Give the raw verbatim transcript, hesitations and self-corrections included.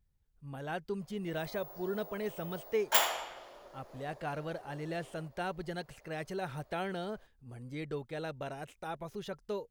मला तुमची निराशा पूर्णपणे समजते. आपल्या कारवर आलेल्या संतापजनक स्क्रॅचला हाताळणं म्हणजे डोक्याला बराच ताप असू शकतो.